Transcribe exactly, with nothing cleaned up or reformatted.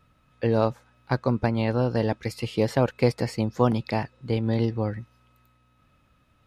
Love, acompañado de la prestigiosa Orquesta Sinfónica de Melbourne.